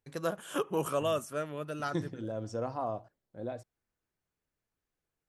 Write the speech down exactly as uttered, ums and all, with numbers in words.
كده وخلاص، فاهم؟ هو ده اللي عندي من لا الاخر. بصراحة، لا